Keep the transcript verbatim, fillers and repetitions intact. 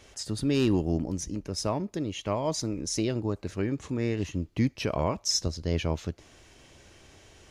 aus dem E U-Raum. Und das Interessante ist das, ein sehr guter Freund von mir ist ein deutscher Arzt, also der arbeitet